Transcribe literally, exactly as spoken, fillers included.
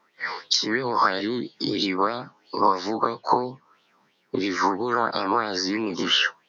Kibeho hari iriba bavuga ko rivubura amazi y'umugisha